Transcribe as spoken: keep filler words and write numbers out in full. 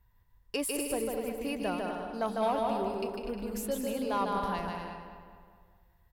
ਇਸ ਪਰਿਸਥਿਤੀ ਦਾ ਲਾਹੌਰ ਦਿਓ ਇੱਕ ਪ੍ਰੋਡਿਊਸਰ ਨੇ ਲਾਭ ਉਠਾਇਆ।